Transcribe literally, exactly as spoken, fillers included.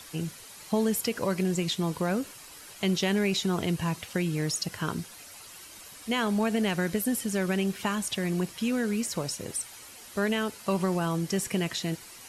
holistic organizational growth, and generational impact for years to come. Now, more than ever, businesses are running faster and with fewer resources. Burnout, overwhelm, disconnection,